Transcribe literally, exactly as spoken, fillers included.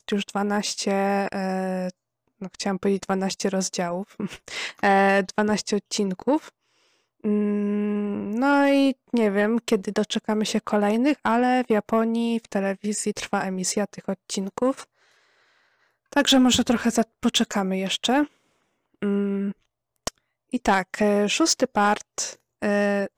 już dwanaście, e, no chciałam powiedzieć dwanaście rozdziałów, e, dwanaście odcinków. No i nie wiem, kiedy doczekamy się kolejnych, ale w Japonii w telewizji trwa emisja tych odcinków. Także może trochę za- poczekamy jeszcze. I tak, e, szósty part e,